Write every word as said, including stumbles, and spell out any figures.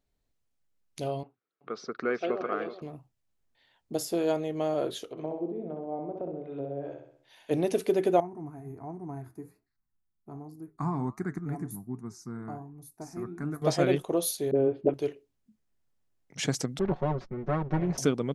اه. بس تلاقي ايوه فلاتر عادي. بالظبط ما. بس يعني ما ش- موجودين هو عامة ال- النيتف كده كده عمره ما هي عمره ما هيختفي. فاهم قصدي؟ اه هو كده كده يعني نيتف مست... موجود، بس اه بس مستحيل بتكلم مثلا مستحيل ايه، الكروس يستبدله. مش هيستبدله خالص، لان ده ده ليه اه. استخدامات